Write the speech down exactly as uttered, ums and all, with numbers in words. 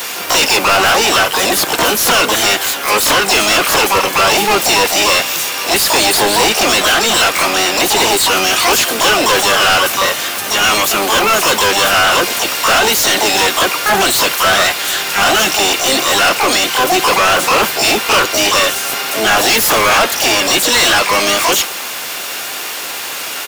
के बालाई इलाके निस्बतन सर्द है और सर्दियों में अक्सर बर्फबारी होती रहती है। इसकी वजह से ज़िले के मैदानी इलाकों में निचले हिस्सों में खुश्क गर्म दर्जा हरारत है, जहाँ मौसम गर्मा का दर्जा हरारत इकतालीस सेंटीग्रेड तक पहुँच सकता है। हालांकि इन इलाकों में कभी कभार बर्फ भी पड़ती है। नाज़रीन, सवात के निचले इलाकों में खुश्क